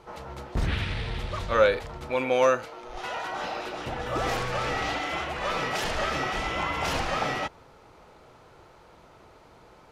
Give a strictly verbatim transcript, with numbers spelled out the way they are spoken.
Alright, one more.